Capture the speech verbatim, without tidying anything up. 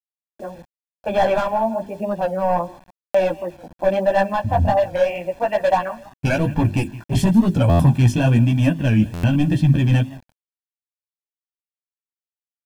que ya llevamos muchísimos años eh, pues, poniéndola en marcha a través de, después del verano. Claro, porque ese duro trabajo que es la vendimia tradicionalmente siempre viene